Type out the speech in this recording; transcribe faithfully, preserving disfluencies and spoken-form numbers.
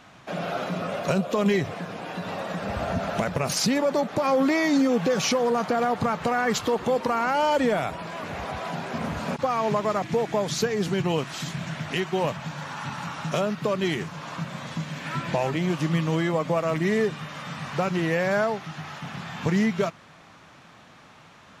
Antony. Vai pra cima do Paulinho. Deixou o lateral pra trás. Tocou pra área. Paulo agora há pouco aos seis minutos. Igor. Antony. Paulinho diminuiu agora ali. Daniel. Briga.